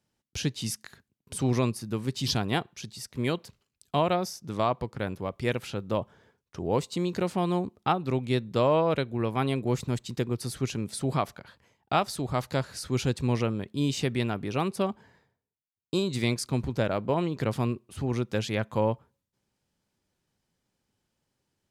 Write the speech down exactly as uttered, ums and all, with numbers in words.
przycisk służący do wyciszania, przycisk mute oraz dwa pokrętła. Pierwsze do czułości mikrofonu, a drugie do regulowania głośności tego, co słyszymy w słuchawkach. A w słuchawkach słyszeć możemy i siebie na bieżąco, i dźwięk z komputera, bo mikrofon służy też jako